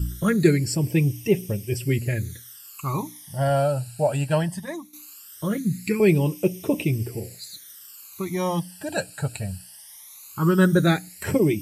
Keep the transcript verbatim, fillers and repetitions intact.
I'm doing something different this weekend. Oh? Uh, what are you going to do? I'm going on a cooking course. But you're good at cooking. I remember that curry